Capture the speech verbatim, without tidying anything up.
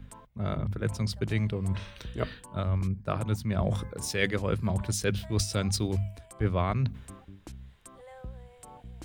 äh, verletzungsbedingt und ja. ähm, da hat es mir auch sehr geholfen, auch das Selbstbewusstsein zu bewahren.